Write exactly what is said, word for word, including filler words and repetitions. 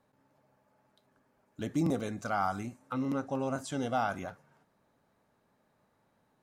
Le pinne ventrali hanno una colorazione varia.